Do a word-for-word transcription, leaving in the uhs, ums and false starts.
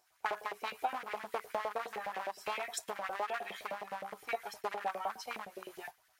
Participa en veinte juegos de Andalucía, Extremadura, Región de Murcia, Castilla-La Mancha y Melilla.